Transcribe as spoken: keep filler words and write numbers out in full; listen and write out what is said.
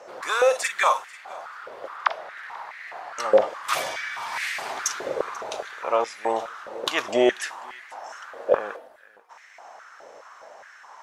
Good to go. Dobra. Rozwój. Git, git.